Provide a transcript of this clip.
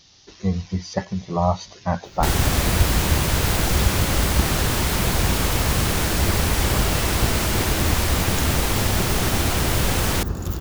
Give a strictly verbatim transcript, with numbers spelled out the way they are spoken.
in his second-to-last at-bat.